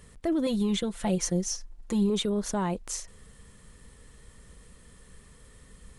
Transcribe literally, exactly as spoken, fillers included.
There were the usual faces, the usual sights.